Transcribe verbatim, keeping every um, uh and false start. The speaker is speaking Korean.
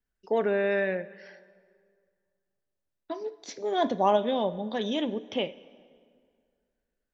이거를 한국 친구들한테 말하면 뭔가 이해를 못 해.